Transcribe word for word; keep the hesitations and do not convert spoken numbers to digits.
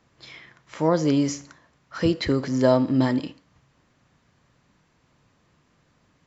For this he took the money.